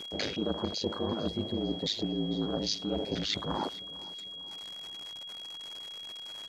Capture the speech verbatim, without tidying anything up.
irakurtzeko, ez ditu testu garestiak erosiko.